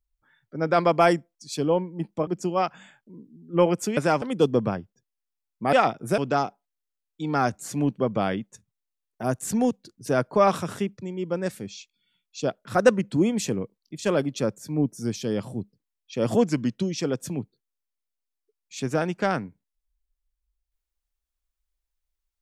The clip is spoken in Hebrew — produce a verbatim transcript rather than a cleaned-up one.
בן אדם בבית שלא מתפרק בצורה לא רצויה, זה עבודה מידות בבית. מה זה עבודה עם העצמות בבית? העצמות זה הכוח הכי פנימי בנפש. שאחד הביטויים שלו, אי אפשר להגיד שעצמות זה שייכות. שייכות זה ביטוי של עצמות. שזה אני כאן.